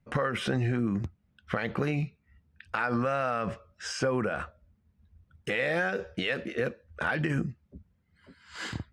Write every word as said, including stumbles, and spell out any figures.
person who, frankly, I love soda. Yeah, yep, yep, I do.